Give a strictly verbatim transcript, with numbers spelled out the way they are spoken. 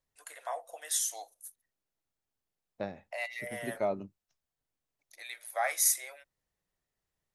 do que ele mal começou. É, isso é É, complicado. ele vai ser um